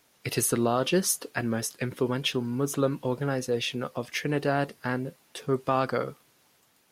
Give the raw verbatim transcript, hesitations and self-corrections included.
It is the largest and most influential Muslim organization of Trinidad and Tobago.